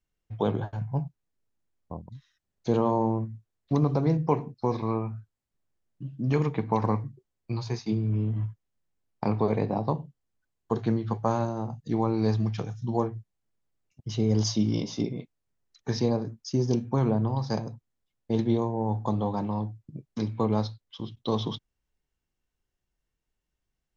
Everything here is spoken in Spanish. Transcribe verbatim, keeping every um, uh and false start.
Puebla, ¿no? Ujú. Pero bueno, también por, por, yo creo que por, no sé si algo heredado, porque mi papá igual es mucho de fútbol. Y si él sí, sí, pues sí, era- sí es del Puebla, ¿no? O sea, él vio cuando ganó el Puebla sus, todos sus